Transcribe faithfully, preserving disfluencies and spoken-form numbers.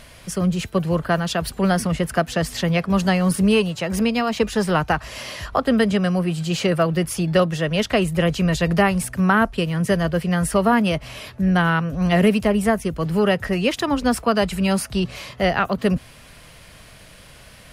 Są dziś podwórka, nasza wspólna sąsiedzka przestrzeń, jak można ją zmienić, jak zmieniała się przez lata. O tym będziemy mówić dziś w audycji Dobrze Mieszka i zdradzimy, że Gdańsk ma pieniądze na dofinansowanie, na rewitalizację podwórek. Jeszcze można składać wnioski, a o tym